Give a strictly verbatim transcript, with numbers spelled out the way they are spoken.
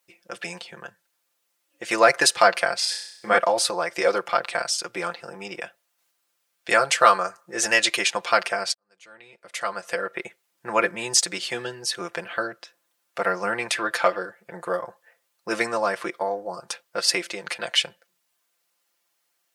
of being human. If you like this podcast, you might also like the other podcasts of Beyond Healing Media. Beyond Trauma is an educational podcast on the journey of trauma therapy and what it means to be humans who have been hurt but are learning to recover and grow, living the life we all want of safety and connection.